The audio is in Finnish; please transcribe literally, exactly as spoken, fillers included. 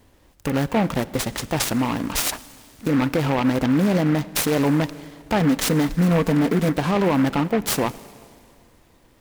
tulee konkreettiseksi tässä maailmassa. Ilman kehoa meidän mielemme, sielumme tai miksi me minuutemme ydintä haluammekaan kutsua,